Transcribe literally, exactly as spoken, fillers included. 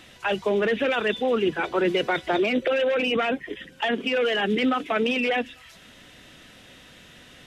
al Congreso de la República por el departamento de Bolívar han sido de las mismas familias